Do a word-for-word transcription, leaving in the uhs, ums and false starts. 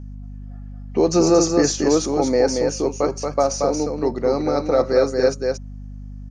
Todas as pessoas começam sua participação no programa através desta